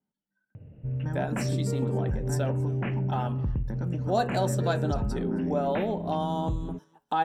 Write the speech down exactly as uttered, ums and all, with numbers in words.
That's, she seemed to like it. So, um, what else have I been up to? Well, um, I